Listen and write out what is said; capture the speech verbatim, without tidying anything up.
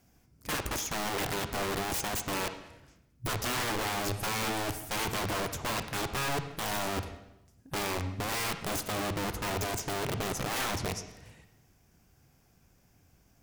kept strong abilities that the deer was very favorable toward people, and um, black was favorable towards its, its allies.